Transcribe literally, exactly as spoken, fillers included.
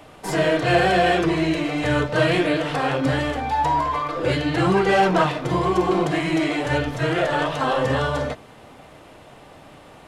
سلامي يا طير الحمام، اللولا محبوبي هالفرقة حرام.